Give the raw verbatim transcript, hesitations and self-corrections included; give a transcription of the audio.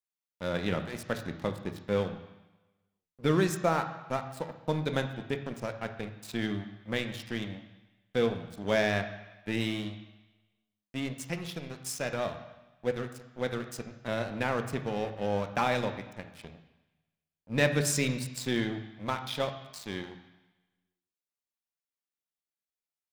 uh, you know, especially post its film. There is that, that sort of fundamental difference, I, I think, to mainstream films where the the intention that's set up, whether it's whether it's a uh, narrative or, or dialogue intention, never seems to match up to